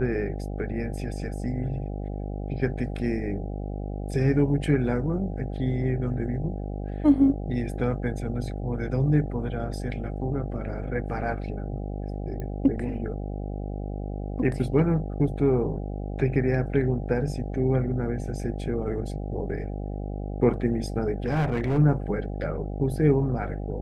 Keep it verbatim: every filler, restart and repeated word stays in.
de experiencias y así. Fíjate que se ha ido mucho el agua aquí donde vivo Ujú. y estaba pensando así como de dónde podrá hacer la fuga para repararla, ¿no? Este, Ok, según yo. Y ok. pues bueno, justo te quería preguntar si tú alguna vez has hecho algo así como de por ti misma, de que "Ah, arreglé una puerta o puse un marco